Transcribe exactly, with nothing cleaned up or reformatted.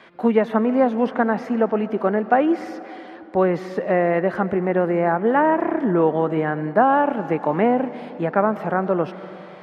cuyas familias buscan asilo político en el país, pues eh, dejan primero de hablar, luego de andar, de comer y acaban cerrando los